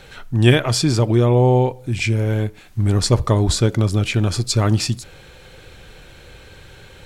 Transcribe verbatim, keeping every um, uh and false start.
Mě asi zaujalo, že Miroslav Kalousek naznačil na sociálních sítích,